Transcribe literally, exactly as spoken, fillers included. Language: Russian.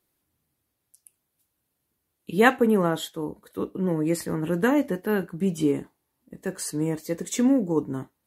Я поняла, что кто, ну, если он рыдает, это к беде, это к смерти, это к чему угодно.